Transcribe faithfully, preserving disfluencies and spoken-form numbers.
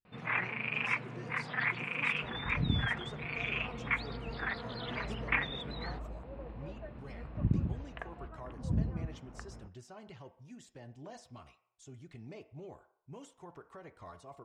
System designed to help you spend less money so you can make more. Most corporate credit cards offer